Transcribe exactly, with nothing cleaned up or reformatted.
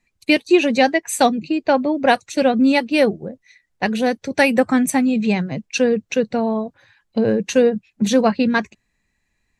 Twierdzi, że dziadek Sonki to był brat przyrodni Jagiełły. Także tutaj do końca nie wiemy, czy, czy to, czy w żyłach jej matki